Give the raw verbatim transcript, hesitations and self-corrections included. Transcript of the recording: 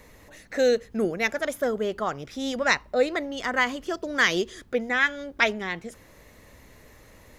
คือหนูเนี่ยก็จะไปเซอร์เวย์ก่อนไงพี่ว่าแบบเอ้ยมันมีอะไรให้เที่ยวตรงไหนไปนั่งไปงาน